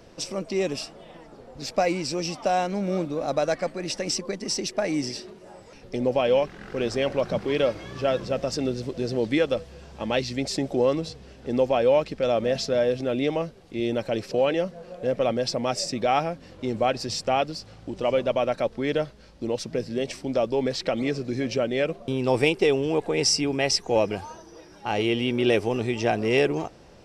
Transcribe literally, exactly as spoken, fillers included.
As fronteiras dos países, hoje está no mundo, a Abadá Capoeira está em cinquenta e seis países. Em Nova York, por exemplo, a capoeira já já está sendo desenvolvida há mais de vinte e cinco anos. Em Nova York, pela mestra Edna Lima, e na Califórnia, né, pela mestra Márcia Cigarra, e em vários estados, o trabalho da Abadá Capoeira, do nosso presidente fundador, mestre Camisa, do Rio de Janeiro. Em noventa e um eu conheci o mestre Cobra. Aí ele me levou no Rio de Janeiro,